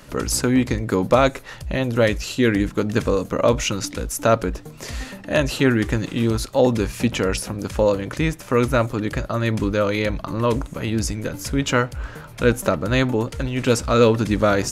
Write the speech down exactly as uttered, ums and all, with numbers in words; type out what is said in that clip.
So you can go back, and right here you've got developer options. Let's tap it, and here you can use all the features from the following list. For example, you can enable the O E M unlocked by using that switcher. Let's tap enable, and you just allow the device